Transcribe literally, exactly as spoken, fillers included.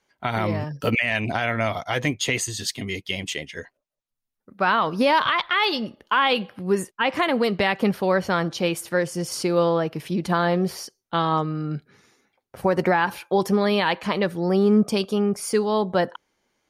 Um, yeah. But man, I don't know. I think Chase is just going to be a game changer. Wow. Yeah, I I, I was I kind of went back and forth on Chase versus Sewell like a few times um, before the draft. Ultimately, I kind of leaned taking Sewell, but